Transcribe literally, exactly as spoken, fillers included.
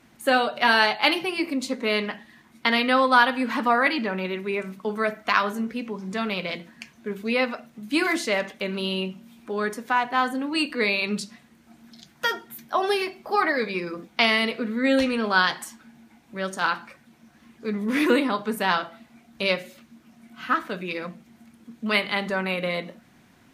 So uh, anything you can chip in, and I know a lot of you have already donated. We have over a thousand people who donated. But if we have viewership in the four to five thousand a week range, that's only a quarter of you, and it would really mean a lot. Real talk. It would really help us out if half of you went and donated